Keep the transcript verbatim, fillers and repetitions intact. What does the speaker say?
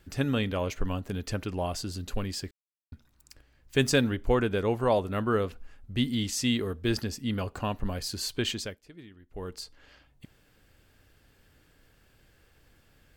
ten million dollars per month in attempted losses in twenty sixteen. FinCEN reported that overall the number of B E C or business email compromise suspicious activity reports